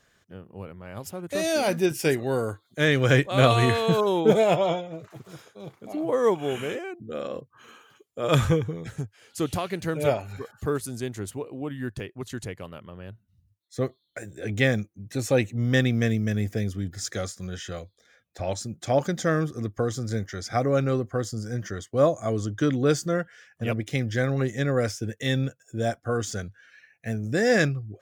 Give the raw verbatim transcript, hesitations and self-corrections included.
What, am I outside the trust? Yeah, I did say were. Anyway, oh, no. That's horrible, man. No. Uh, so talk in terms yeah. of person's interest. What what are your take? What's your take on that, my man? So again, just like many, many, many things we've discussed on this show, talk, talk in terms of the person's interest. How do I know the person's interest? Well, I was a good listener and yep. I became generally interested in that person. And then